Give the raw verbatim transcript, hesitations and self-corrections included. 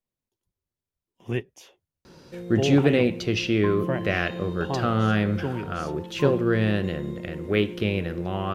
Lit. Rejuvenate tissue that over time, uh, with children and, and weight gain and loss,